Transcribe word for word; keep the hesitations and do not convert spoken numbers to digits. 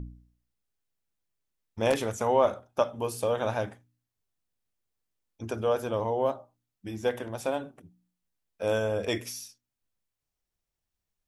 ماشي، بس هو طب بص اقول لك على حاجه. انت دلوقتي لو هو بيذاكر مثلا آه اكس،